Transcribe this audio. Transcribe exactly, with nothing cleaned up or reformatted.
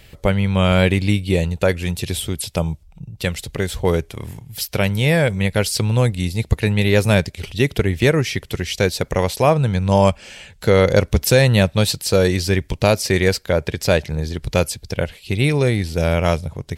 помимо религии, они также интересуются там тем, что происходит в стране. Мне кажется, многие из них, по крайней мере, я знаю таких людей, которые верующие, которые считают себя православными, но к эр пэ цэ не относятся из-за репутации резко отрицательной, из-за репутации патриарха Кирилла, из-за разных вот